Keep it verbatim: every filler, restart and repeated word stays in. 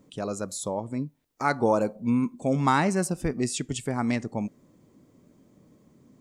que elas absorvem. Agora, com mais essa, esse tipo de ferramenta como